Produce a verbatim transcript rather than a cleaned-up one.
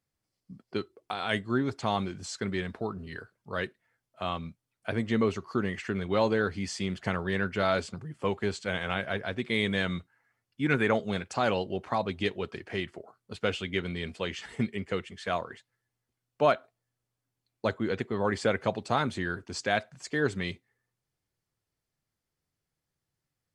the I agree with Tom that this is going to be an important year, right? Um, I think Jimbo's recruiting extremely well there. He seems kind of re-energized and refocused. And, and I, I think A and M, even if they don't win a title, will probably get what they paid for, especially given the inflation in, in coaching salaries. But like we, I think we've already said a couple times here, the stat that scares me,